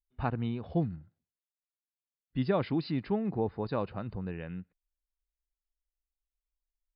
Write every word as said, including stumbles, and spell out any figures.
Padme Hum。比较熟悉中国佛教传统的人